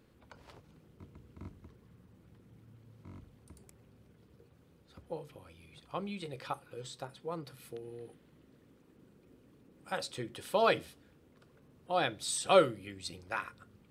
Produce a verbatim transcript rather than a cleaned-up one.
So what have I used? I'm using a cutlass. That's one to four. That's two to five. I am so using that.